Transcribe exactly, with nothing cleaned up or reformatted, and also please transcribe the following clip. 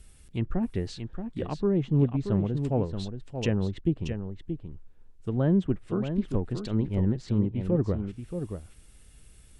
In practice, in practice, the operation would the be somewhat as follows, somewhat as follows generally speaking. Generally speaking. The lens would first lens be focused on the animate scene to be photographed.